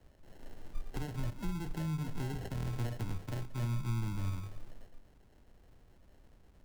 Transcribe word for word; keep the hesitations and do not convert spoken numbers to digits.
Er is nog onbekende oarsaken fan de fraktuin yn de bern.